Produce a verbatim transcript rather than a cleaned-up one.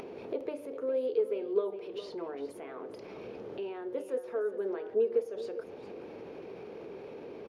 It basically is a low-pitched snoring sound, and this is heard when like mucus or secretion